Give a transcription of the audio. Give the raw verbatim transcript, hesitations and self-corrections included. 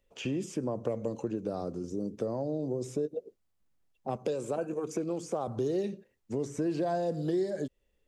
altíssima para banco de dados. Então, você, apesar de você não saber, você já é meia,